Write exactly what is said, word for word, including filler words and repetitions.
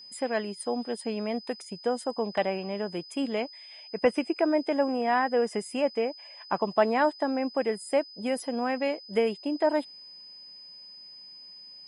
se realizó un procedimiento exitoso con Carabineros de Chile, específicamente la unidad de O S siete, acompañados también por el C E P y O S nueve de distintas regiones.